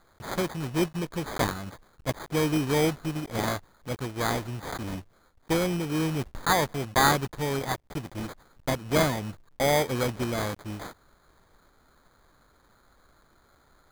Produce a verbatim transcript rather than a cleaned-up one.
certain rhythmical sounds that slowly rolled through the air like a rising sea, filling the room with powerful vibratory activities that whelmed all irregularities.